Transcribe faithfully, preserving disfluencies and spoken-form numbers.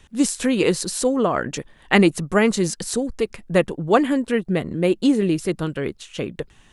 This tree is so large, and its branches so thick that one hundred men may easily sit under its shade.